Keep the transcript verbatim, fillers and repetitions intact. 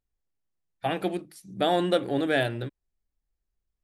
Kanka bu ben onu da onu beğendim.